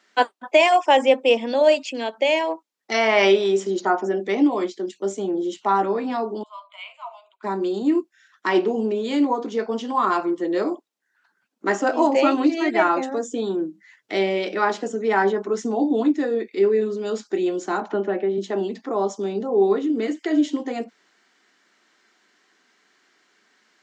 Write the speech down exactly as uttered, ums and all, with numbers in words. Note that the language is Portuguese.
Hotel, fazia pernoite em hotel? É, isso, a gente estava fazendo pernoite. Então, tipo assim, a gente parou em alguns hotéis ao longo do caminho, aí dormia e no outro dia continuava, entendeu? Mas foi, oh, foi muito Entendi, legal. Tipo legal. assim, é, eu acho que essa viagem aproximou muito eu, eu e os meus primos, sabe? Tanto é que a gente é muito próximo ainda hoje, mesmo que a gente não tenha